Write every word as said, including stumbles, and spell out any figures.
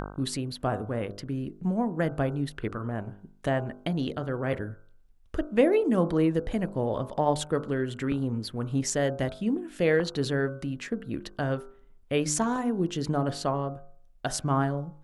who seems, by the way, to be more read by newspaper men than any other writer, put very nobly the pinnacle of all Scribbler's dreams when he said that human affairs deserve the tribute of a sigh which is not a sob, a smile